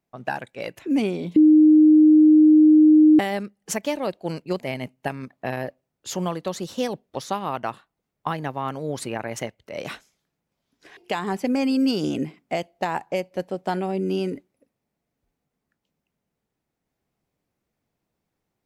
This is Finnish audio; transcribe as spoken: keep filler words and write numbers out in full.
on tärkeää. Niin. Öö, sä kerroit kun Juteen, että ö, sun oli tosi helppo saada aina vaan uusia reseptejä. Käähän se meni niin, että, että tota noin niin,